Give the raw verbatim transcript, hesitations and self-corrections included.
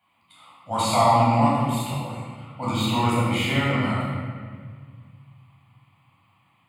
or Solomon Northam's story, or the stories that we share in America.